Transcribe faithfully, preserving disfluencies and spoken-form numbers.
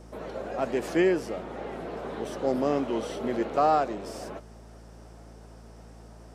A defesa, os comandos militares,